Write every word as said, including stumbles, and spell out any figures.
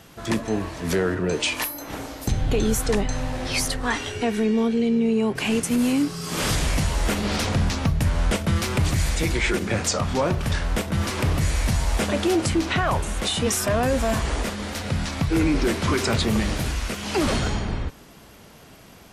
People very rich. Get used to it. Used to what? Every model in New York hating you. Take your shirt and pants off. What? I gained two pounds. She is so over. You need to quit touching me.